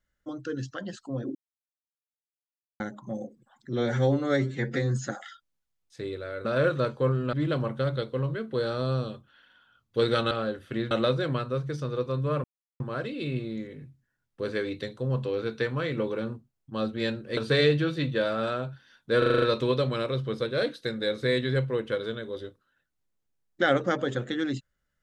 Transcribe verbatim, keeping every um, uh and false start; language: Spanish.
monto en España, es como, de, "Ah", como lo deja uno de qué pensar. Sí, la verdad, de verdad, con la, y la marca de acá de Colombia pueda, pues ganar el free, ganar las demandas que están tratando de armar y pues eviten como todo ese tema y logren más bien extenderse ellos y ya de verdad tuvo tan buena respuesta ya, extenderse ellos y aprovechar ese negocio. Claro, para aprovechar que yo le